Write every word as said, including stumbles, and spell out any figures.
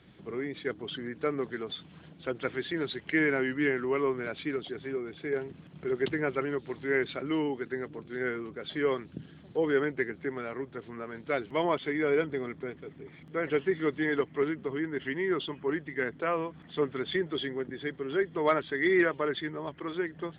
provincia, posibilitando que los santafesinos se queden a vivir en el lugar donde nacieron si así lo desean, pero que tengan también oportunidades de salud, que tengan oportunidades de educación. Obviamente que el tema de la ruta es fundamental. Vamos a seguir adelante con el plan estratégico. El plan estratégico tiene los proyectos bien definidos, son políticas de Estado, son trescientos cincuenta y seis proyectos, van a seguir apareciendo más proyectos.